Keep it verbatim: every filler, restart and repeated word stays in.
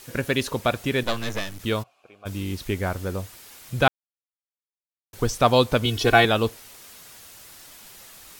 Preferisco partire da un esempio prima di spiegarvelo. Da questa volta vincerai la lotteria.